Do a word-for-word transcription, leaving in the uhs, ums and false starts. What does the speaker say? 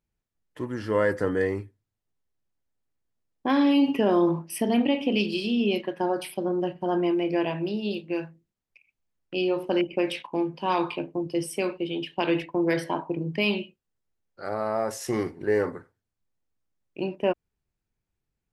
Tudo jóia também. Ah, então, você lembra aquele dia que eu tava te falando daquela minha melhor amiga e eu falei que eu ia te contar o que aconteceu, que a gente parou de conversar por um tempo? Ah, sim, lembro. Então,